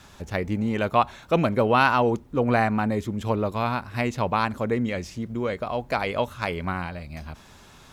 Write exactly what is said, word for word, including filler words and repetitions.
ใช้ที่นี่แล้วก็ก็เหมือนกับว่าเอาโรงแรมมาในชุมชนแล้วก็ให้ชาวบ้านเขาได้มีอาชีพด้วยก็เอาไก่เอาไข่มาอะไรอย่างเงี้ยครับ